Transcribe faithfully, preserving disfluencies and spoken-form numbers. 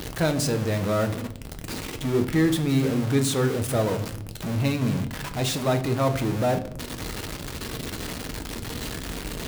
Come, said Danglars, you appear to me a good sort of fellow, and hang me, I should like to help you, but...